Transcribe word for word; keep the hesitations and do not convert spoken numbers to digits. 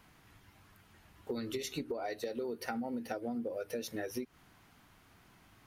گنجشکی با عجله و تمام توان به آتش نزدیک